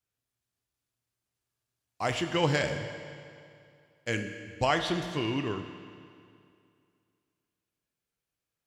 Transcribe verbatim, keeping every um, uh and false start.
I should go ahead and buy some food or